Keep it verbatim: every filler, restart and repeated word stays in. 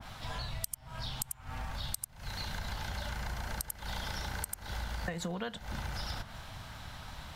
It's ordered.